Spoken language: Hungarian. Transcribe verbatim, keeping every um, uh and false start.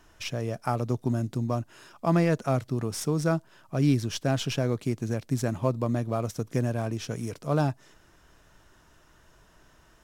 selje áll a dokumentumban, amelyet Arturo Souza, a Jézus Társasága kétezer-tizenhatban megválasztott generálisa írt alá,